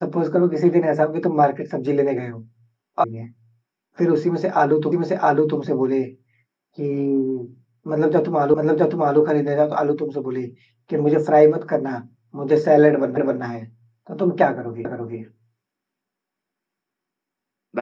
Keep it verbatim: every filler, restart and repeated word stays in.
suppose करो किसी दिन ऐसा हो कि तुम मार्केट सब्जी लेने गए हो, फिर उसी में से आलू तुम में से आलू तुमसे बोले कि मतलब जब तुम आलू मतलब जब तुम आलू खरीदने जाओ तो आलू तुमसे बोले कि मुझे फ्राई मत करना, मुझे सैलेड बनना बनना है, तो तुम क्या करोगे क्या करोगे